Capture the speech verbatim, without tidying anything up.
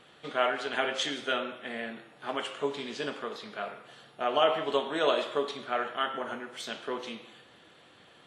powders and how to choose them and how much protein is in a protein powder. Uh, a lot of people don't realize protein powders aren't one hundred percent protein.